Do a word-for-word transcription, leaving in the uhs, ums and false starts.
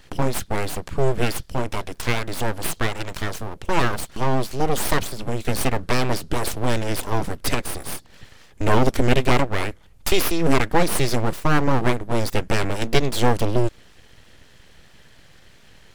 police ways to prove his point that the crowd is overspread in the council reports, holds little substance when you consider Bama's best win is over Texas. No, the committee got it right. T C U had a great season with far more ranked wins than Bama and didn't deserve to lose.